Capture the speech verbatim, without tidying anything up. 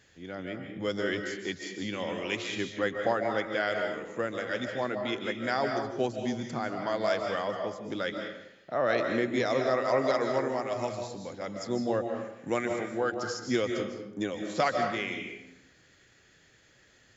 You know what I mean? Whether it's it's you know a relationship like partner like that or a friend, like I just want to be like now was supposed to be the time in my life where I was supposed to be like, all right, maybe I don't gotta I don't gotta run around and hustle so much. I'm just no more running from work to you know to you know soccer game.